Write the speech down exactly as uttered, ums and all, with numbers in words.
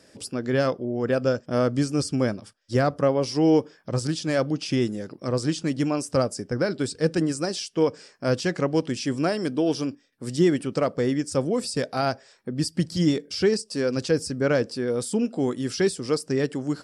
собственно говоря, у ряда э, бизнесменов. Я провожу различные обучения, различные демонстрации и так далее. То есть это не значит, что э, человек, работающий в найме, должен в девять утра появиться в офисе, а без пяти-шесть начать собирать сумку и в шесть уже стоять у выхода.